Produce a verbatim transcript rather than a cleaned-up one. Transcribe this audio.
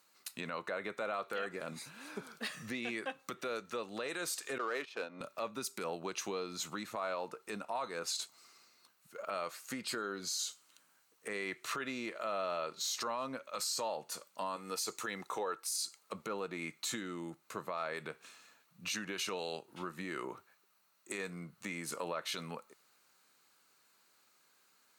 You know, got to get that out there again. the But the, the latest iteration of this bill, which was refiled in August, uh, features a pretty uh, strong assault on the Supreme Court's ability to provide judicial review in these election